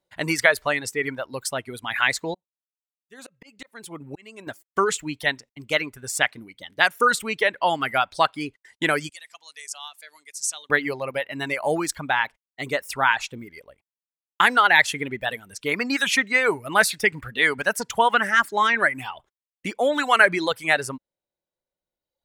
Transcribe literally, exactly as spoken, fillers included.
and these guys play in a stadium that looks like it was my high school. There's a big difference when winning in the first weekend and getting to the second weekend. That first weekend, oh my God, plucky. You know, you get a couple of days off, everyone gets to celebrate you a little bit, and then they always come back and get thrashed immediately. I'm not actually going to be betting on this game, and neither should you, unless you're taking Purdue, but that's a twelve and a half line right now. The only one I'd be looking at is a